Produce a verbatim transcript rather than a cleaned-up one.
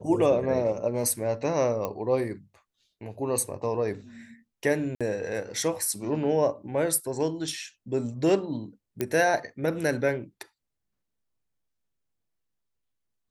مقولة قول يا أنا أنا سمعتها قريب. مقولة سمعتها قريب. كان آه، شخص بيقول إن هو ما يستظلش بالظل بتاع مبنى البنك.